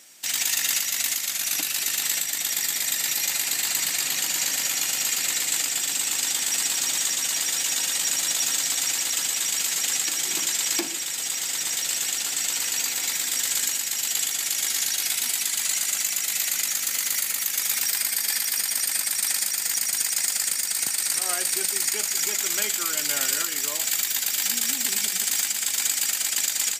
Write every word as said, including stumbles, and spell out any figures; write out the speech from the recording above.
Get the, get the, get the maker in there. There you go.